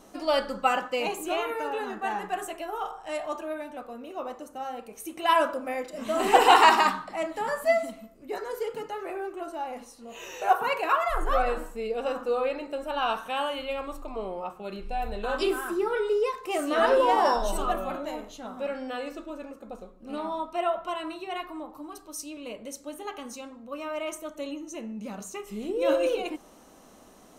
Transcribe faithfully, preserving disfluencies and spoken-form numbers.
de tu parte. Es cierto. No, de mi parte, pero se quedó eh, otro Ravenclaw conmigo. Beto estaba de que, sí, claro, tu merch. Entonces, entonces yo no sé qué tal Ravenclaw sea eso. Pero fue de que vámonos, vámonos. Pues sí, o sea, estuvo bien intensa la bajada. Ya llegamos como afuerita en el lobby. Y sí olía quemado. Sí, súper fuerte. Mucho. Pero nadie supo decirnos qué pasó. No, no, pero para mí yo era como, ¿cómo es posible? Después de la canción voy a ver a este hotel incendiarse. Sí. Yo dije...